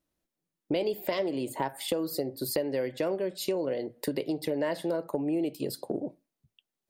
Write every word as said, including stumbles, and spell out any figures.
Many families have chosen to send their younger children to the International Community School.